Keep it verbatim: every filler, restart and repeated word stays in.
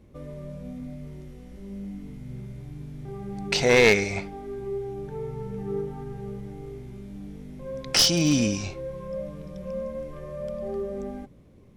K. Key.